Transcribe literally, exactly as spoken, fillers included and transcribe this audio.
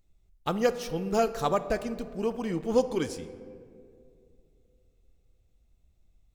আমি আজ সন্ধ্যার খাবারটা কিন্তু পুরোপুরি উপভোগ করেছি।